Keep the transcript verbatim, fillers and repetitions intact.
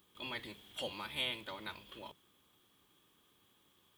ก็หมายถึงผมมาแห้งแต่ว่าหนังหัว